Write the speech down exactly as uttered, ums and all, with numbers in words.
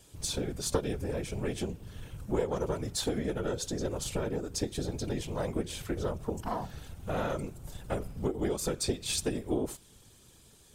to the study of the Asian region. We're one of only two universities in Australia that teaches Indonesian language, for example. Oh. Um, and we also teach the all